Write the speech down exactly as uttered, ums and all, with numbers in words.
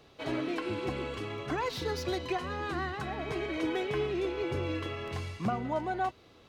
Preciously guiding me, my woman of